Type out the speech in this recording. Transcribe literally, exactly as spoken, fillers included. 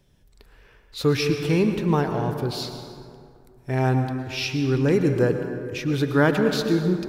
So she came to my office and she related that she was a graduate student